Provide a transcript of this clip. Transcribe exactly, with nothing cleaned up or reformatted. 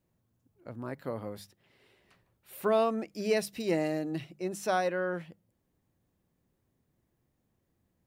of my co-host, from E S P N, insider,